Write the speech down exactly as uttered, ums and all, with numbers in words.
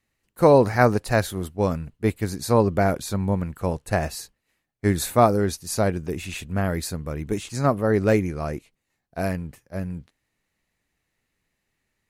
called How the Tess Was Won because it's all about some woman called Tess whose father has decided that she should marry somebody, but she's not very ladylike, and and